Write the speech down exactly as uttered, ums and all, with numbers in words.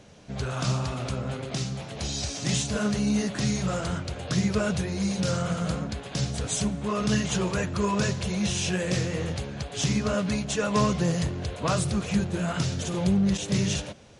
Dar, ništa nije kriva, kriva Drina, za suporne čovekove kiše, živa bića vode, vazduh jutra, što uništiš